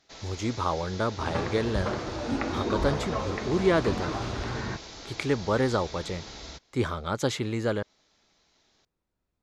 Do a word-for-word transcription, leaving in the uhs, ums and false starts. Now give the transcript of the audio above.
म्हजीं भावंडां भायर गेल्ल्यान म्हाका तांची भरपूर याद येता. कितलें बरें जावपाचें तीं हांगांच आशिल्लीं जाल्यार.